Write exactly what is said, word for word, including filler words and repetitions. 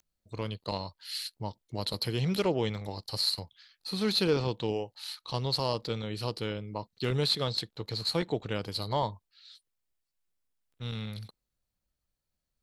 그러니까 막 맞아 되게 힘들어 보이는 것 같았어. 수술실에서도 간호사든 의사든 막 열 몇 시간씩도 계속 서 있고 그래야 되잖아. 음,